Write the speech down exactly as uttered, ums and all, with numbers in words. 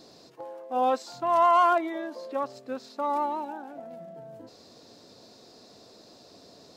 A sigh is just a sigh.